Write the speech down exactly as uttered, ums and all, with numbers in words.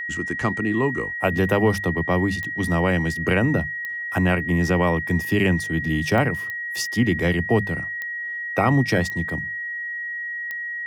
with the company logo. А для того, чтобы повысить узнаваемость бренда, она организовала конференцию для эйч ар-ов в стиле Гарри Поттера. Там участникам